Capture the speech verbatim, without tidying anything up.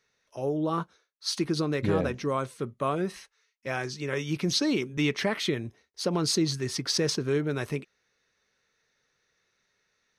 Ola stickers on their car. Yeah. They drive for both. As you know, you can see the attraction. Someone sees the success of Uber and they think,